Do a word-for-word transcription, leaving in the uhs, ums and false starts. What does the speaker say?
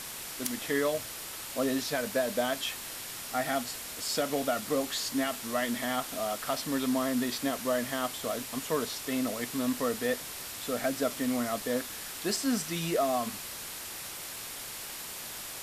the material. Well, I just had a bad batch. I have several that broke, snapped right in half. Uh, customers of mine, they snapped right in half, so I, I'm sort of staying away from them for a bit. So heads up to anyone out there. This is the um,